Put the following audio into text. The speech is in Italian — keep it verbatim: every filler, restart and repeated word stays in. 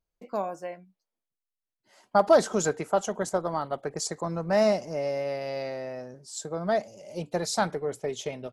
cose. Ma poi scusa, ti faccio questa domanda perché secondo me, eh, secondo me è interessante quello che stai dicendo.